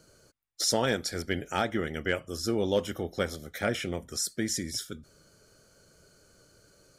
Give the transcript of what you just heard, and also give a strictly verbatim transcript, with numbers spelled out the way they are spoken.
Science has been arguing about the zoological classification of the species for